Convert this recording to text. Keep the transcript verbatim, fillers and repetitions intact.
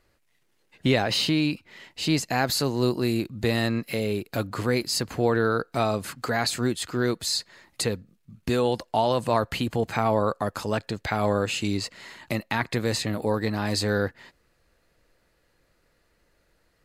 Yeah, she she's absolutely been a, a great supporter of grassroots groups to build all of our people power, our collective power. She's an activist and an organizer.